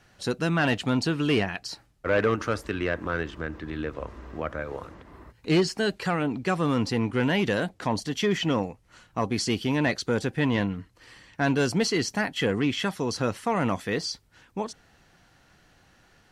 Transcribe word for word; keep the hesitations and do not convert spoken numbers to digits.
at the management of Liat. But I don't trust the Liat management to deliver what I want. Is the current government in Grenada constitutional? I'll be seeking an expert opinion. And as Missus Thatcher reshuffles her Foreign Office, what...